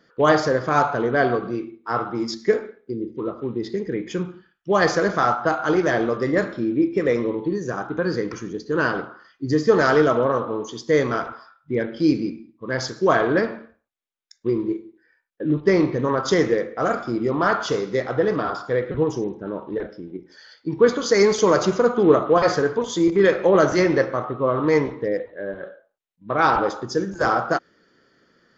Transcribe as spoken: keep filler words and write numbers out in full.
può essere fatta a livello di hard disk, quindi la full disk encryption, può essere fatta a livello degli archivi che vengono utilizzati per esempio sui gestionali. I gestionali lavorano con un sistema di archivi con S Q L, quindi l'utente non accede all'archivio ma accede a delle maschere che consultano gli archivi. In questo senso la cifratura può essere possibile o l'azienda è particolarmente eh, brava e specializzata